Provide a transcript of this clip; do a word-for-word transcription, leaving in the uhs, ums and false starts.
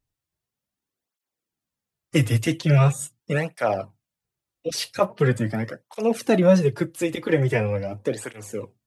え、出てきます。え、なんか、推しカップルというか、なんか、このふたりマジでくっついてくれみたいなのがあったりするんすよ。